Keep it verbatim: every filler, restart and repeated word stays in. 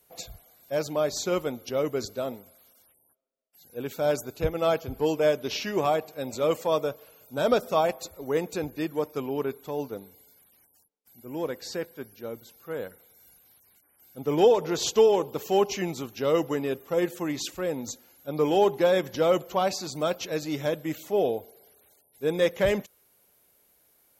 as my servant Job has done. Eliphaz the Temanite and Bildad the Shuhite and Zophar the Naamathite went and did what the Lord had told them. The Lord accepted Job's prayer. And the Lord restored the fortunes of Job when he had prayed for his friends. And the Lord gave Job twice as much as he had before. Then there came